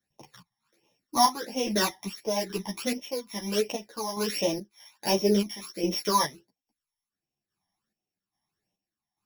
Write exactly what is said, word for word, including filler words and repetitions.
Robert Haydock described the potential to make a coalition as an interesting story.